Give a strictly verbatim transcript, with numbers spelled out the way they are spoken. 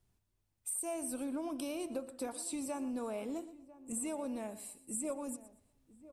seize rue Longué Docteur Suzanne Noël, zéro neuf, zéro zéro